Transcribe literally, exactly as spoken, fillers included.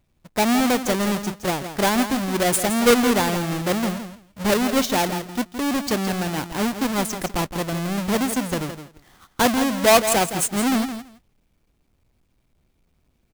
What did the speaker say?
ಕನ್ನಡ ಚಲನಚಿತ್ರ ಕ್ರಾಂತಿವೀರ ಸಂಗೊಳ್ಳಿ ರಾಯಣ್ಣನಲ್ಲಿ ಧೈರ್ಯಶಾಲಿ ಕಿತ್ತೂರು ಚೆನ್ನಮ್ಮನ ಐತಿಹಾಸಿಕ ಪಾತ್ರವನ್ನು ಧರಿಸಿದ್ದರು. ಅದು ಬಾಕ್ಸ್ ಆಫೀಸ್ನಲ್ಲಿ